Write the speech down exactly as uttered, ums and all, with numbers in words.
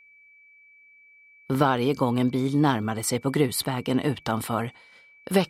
Varje gång en bil närmade sig på grusvägen utanför väckte